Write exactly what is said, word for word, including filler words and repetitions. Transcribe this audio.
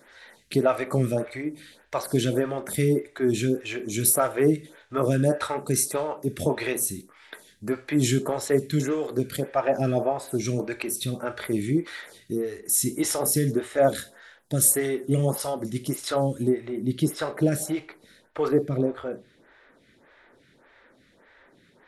qui l'avait convaincu parce que j'avais montré que je, je, je savais me remettre en question et progresser. Depuis, je conseille toujours de préparer à l'avance ce genre de questions imprévues. Euh, C'est essentiel de faire passer l'ensemble des questions, les, les- les questions classiques posées par les...